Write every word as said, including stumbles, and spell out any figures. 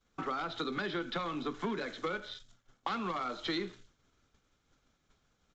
In contrast to the measured tones of food experts, UNRWA's chief